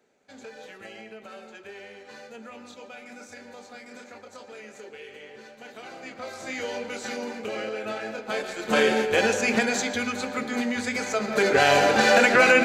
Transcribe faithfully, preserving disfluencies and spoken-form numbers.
that you read about today. The drums go bang and the cymbals clang and the trumpets all blaze away. McCarthy puffs the old bassoon, Doyle and I the pipes that play. Hennessy, Hennessy, toodles and fruit, music is something grand. And a grunt